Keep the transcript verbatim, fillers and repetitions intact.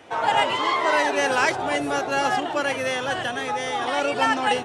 Super ಆಗಿದೆ. Last main ಮಾತ್ರ super ಆಗಿದೆ. ಎಲ್ಲ ಚೆನ್ನಾಗಿದೆ. ಎಲ್ಲರೂ ಬಂದು ನೋಡಿ.